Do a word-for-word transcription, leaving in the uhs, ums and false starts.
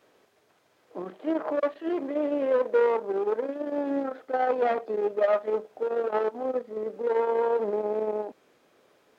Утихоши бедовурышка, я тебя шибко музыгону.